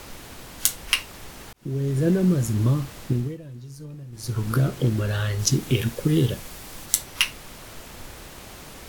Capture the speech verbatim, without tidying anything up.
Weza n'amazima ngwerangi zoona niziruga omu rangi erikwera.